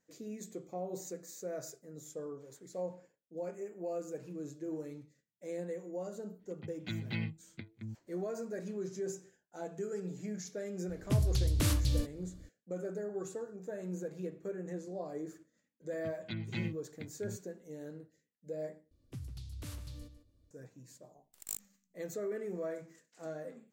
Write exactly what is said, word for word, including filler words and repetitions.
keys to Paul's success in service. We saw what it was that he was doing, and it wasn't the big things. It wasn't that he was just uh, doing huge things and accomplishing huge things, but that there were certain things that he had put in his life that he was consistent in, that that he saw. And so anyway, uh,